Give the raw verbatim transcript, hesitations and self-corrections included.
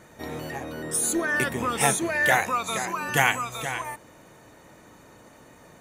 Swag, brother, swag, brother, swag, brother.